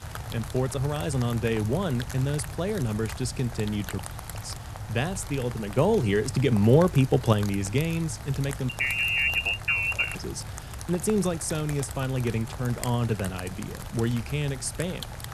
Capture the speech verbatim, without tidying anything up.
and Forza Horizon on day one, and those player numbers just continued to rise. That's the ultimate goal here, is to get more people playing these games and to make them and it seems like Sony is finally getting turned on to that idea, where you can expand.